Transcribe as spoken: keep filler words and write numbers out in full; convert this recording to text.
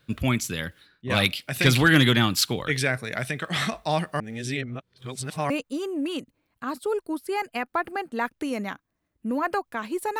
points there. Yeah, like, because we're going to go down and score. Exactly. I think our, our, our thing is in mid asul kusian apartment lakti anya. Noa do kahi sana